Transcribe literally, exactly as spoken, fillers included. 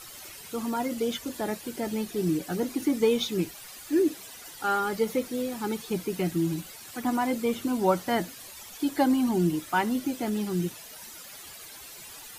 तो हमारे देश को तरक्की करने के लिए अगर किसी देश में आ, जैसे कि हमें खेती करनी है बट हमारे देश में वाटर की कमी होंगी, पानी की कमी होंगी,